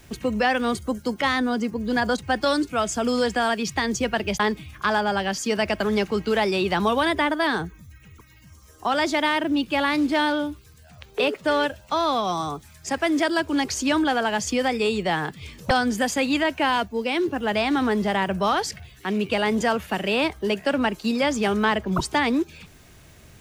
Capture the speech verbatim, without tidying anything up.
us puc veure, no us puc tocar, no els hi puc donar dos petons, però els saludo des de la distància perquè estan a la delegació de Catalunya Cultura a Lleida. Molt bona tarda. Hola, Gerard, Miquel Àngel, Héctor... Oh, s'ha penjat la connexió amb la delegació de Lleida. Doncs de seguida que puguem parlarem amb en Gerard Bosch, en Miquel Àngel Ferrer, l'Héctor Marquilles i el Marc Mustany,